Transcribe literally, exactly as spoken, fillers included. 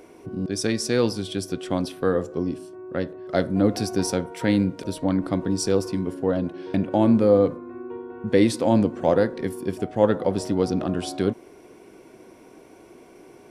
They say sales is just a transfer of belief, right? I've noticed this. I've trained this one company sales team before, and and on the based on the product, if if the product obviously wasn't understood,